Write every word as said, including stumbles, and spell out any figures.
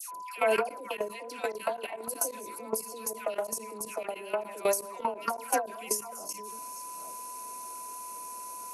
Ahora que quieres intentar, hay muchos restaurantes y mucha variedad, pero es como más que